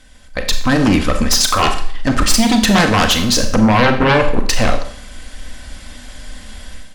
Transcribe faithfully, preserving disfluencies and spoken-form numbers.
I took my leave of Missus Croft, and proceeded to my lodgings at the Marlborough Hotel.